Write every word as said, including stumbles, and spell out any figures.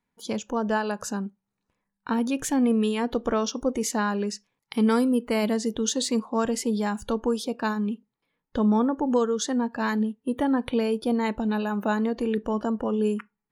που αντάλλαξαν. Άγγιξαν η μία το πρόσωπο της άλλης, ενώ η μητέρα ζητούσε συγχώρεση για αυτό που είχε κάνει. Το μόνο που μπορούσε να κάνει ήταν να κλαίει και να επαναλαμβάνει ότι λυπόταν πολύ.